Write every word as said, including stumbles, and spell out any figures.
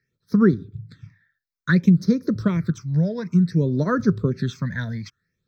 Three, I can take the profits, roll it into a larger purchase from AliExpress.